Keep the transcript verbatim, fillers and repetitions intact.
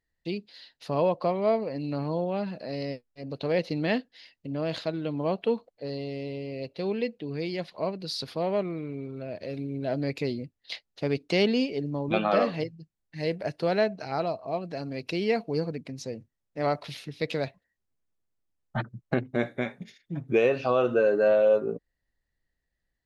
ماشي. فهو قرر ان هو آه، بطريقة ما ان هو يخلي مراته آه، تولد وهي في ارض السفارة ال- الامريكية. فبالتالي يا المولود نهار ده ابيض. هيبقى هيبقى اتولد على ارض امريكية وياخد الجنسية. ايه رايك في الفكرة؟ ده ايه الحوار ده ده